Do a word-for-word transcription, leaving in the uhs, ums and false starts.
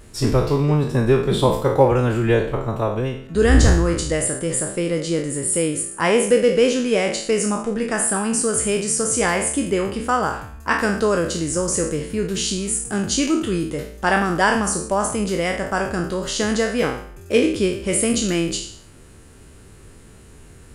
Sim, para todo mundo entender, o pessoal fica cobrando a Juliette para cantar bem. Durante a noite desta terça-feira, dia dezesseis, a ex-B B B Juliette fez uma publicação em suas redes sociais que deu o que falar. A cantora utilizou seu perfil do X, antigo Twitter, para mandar uma suposta indireta para o cantor Xande Avião. Ele que, recentemente,